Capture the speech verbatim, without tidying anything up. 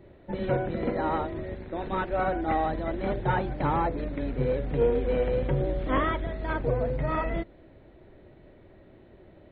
তোমার নয়নে তাই সাজি ফিরে ফিরে